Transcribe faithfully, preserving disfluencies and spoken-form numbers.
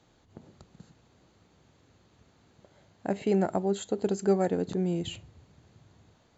афина а вот что ты разговаривать умеешь